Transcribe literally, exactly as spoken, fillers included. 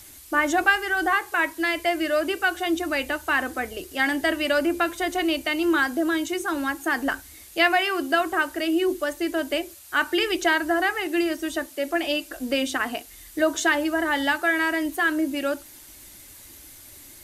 भाजपा विरोधात पाटणा येथे विरोधी पक्षांची बैठक पार पडली। यानंतर विरोधी पक्षाच्या नेत्यांनी माध्यमांशी संवाद साधला। यावेळी उद्धव ठाकरेही उपस्थित होते। आपली विचारधारा वेगळी असू शकते, पण एक देश आहे। लोकशाहीवर हल्ला करणाऱ्यांचा आम्ही विरोध